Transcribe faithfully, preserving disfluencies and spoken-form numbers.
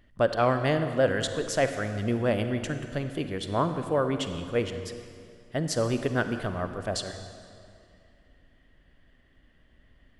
But our man of letters quit ciphering the new way and returned to plain figures long before reaching equations, and so he could not become our professor.